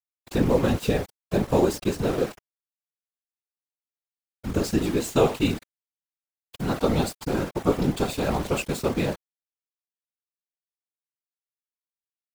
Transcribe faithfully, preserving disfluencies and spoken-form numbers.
W tym momencie ten połysk jest nawet dosyć wysoki, natomiast po pewnym czasie on troszkę sobie